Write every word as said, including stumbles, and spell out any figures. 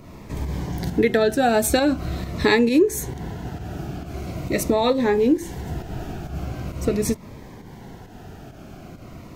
And it also has a hangings, a small hangings. So this is